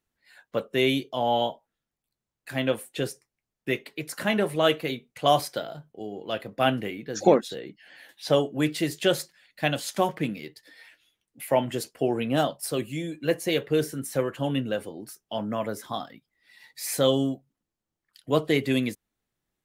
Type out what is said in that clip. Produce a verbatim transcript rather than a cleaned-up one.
but they are kind of just, they, it's kind of like a plaster or like a band-aid, as you say. So, which is just kind of stopping it from just pouring out. So you, let's say a person's serotonin levels are not as high. So what they're doing is